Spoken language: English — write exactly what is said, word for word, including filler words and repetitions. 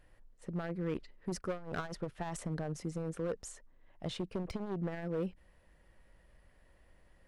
said Marguerite, whose glowing eyes were fastened on Suzanne's lips, as she continued merrily,